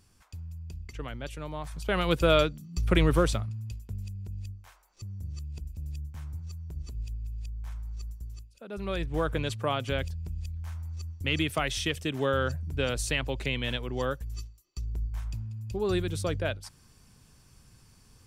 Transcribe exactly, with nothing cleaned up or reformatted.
Turn my metronome off. Experiment with uh, putting reverse on. So it doesn't really work in this project. Maybe if I shifted where the sample came in, it would work. But we'll leave it just like that.